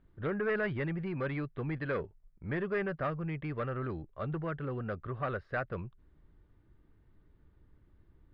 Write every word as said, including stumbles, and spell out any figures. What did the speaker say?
రెండు వేల ఎనిమిది మరియు తొమ్మిదిలో మెరుగైన తాగునీటి వనరులు అందుబాటులో ఉన్న గృహాల శాతం